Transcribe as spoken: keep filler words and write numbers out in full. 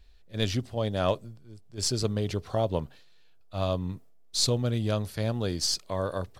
And as you point out, this is a major problem. Um, so many young families are, are